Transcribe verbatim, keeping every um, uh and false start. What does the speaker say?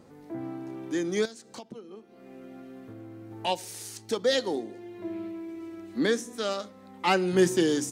the newest couple of Tobago, Mister and Missus